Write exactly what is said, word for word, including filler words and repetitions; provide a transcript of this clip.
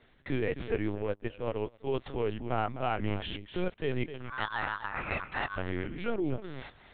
kő egyszerű volt, és arról szólt, hogy bármi is történik. Zsarú.